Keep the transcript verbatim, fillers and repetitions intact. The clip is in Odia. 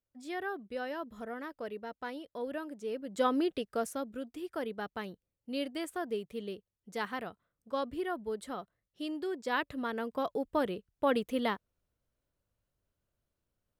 ରାଜ୍ୟର ବ୍ୟୟ ଭରଣା କରିବା ପାଇଁ ଔରଙ୍ଗଜେବ୍ ଜମି ଟିକସ ବୃଦ୍ଧି କରିବା ପାଇଁ ନିର୍ଦ୍ଦେଶ ଦେଇଥିଲେ, ଯାହାର ଗଭୀର ବୋଝ ହିନ୍ଦୁ ଜାଠ୍‌ମାନଙ୍କ ଉପରେ ପଡ଼ିଥିଲା ।